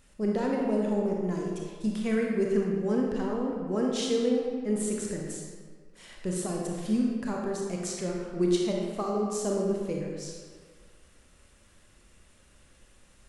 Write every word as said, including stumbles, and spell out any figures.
When Diamond went home at night, he carried with him one pound, one shilling, and sixpence, besides a few coppers extra which had followed some of the fares.